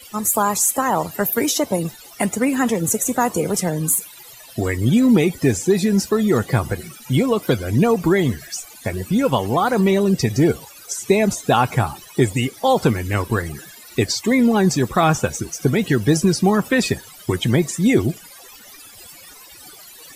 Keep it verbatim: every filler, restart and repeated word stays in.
com slash style for free shipping and three hundred sixty-five day returns. When you make decisions for your company, you look for the no-brainers. And if you have a lot of mailing to do, Stamps dot com is the ultimate no-brainer. It streamlines your processes to make your business more efficient, which makes you